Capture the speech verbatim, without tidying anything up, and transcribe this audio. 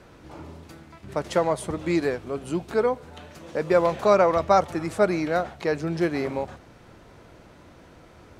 Facciamo assorbire lo zucchero e abbiamo ancora una parte di farina che aggiungeremo.